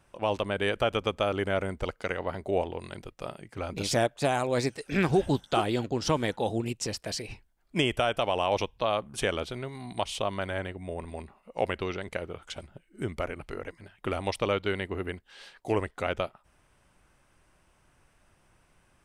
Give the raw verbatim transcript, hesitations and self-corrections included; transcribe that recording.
valtamedia, tai tämä lineaarinen telkkari on vähän kuollut, niin tota, kyllähän niin tässä... sä, sä haluaisit hukuttaa jonkun somekohun itsestäsi. Niin, tai tavallaan osoittaa, siellä sen massaan menee niin kuin muun mun omituisen käytöksen ympärillä pyöriminen. Kyllähän musta löytyy niin kuin hyvin kulmikkaita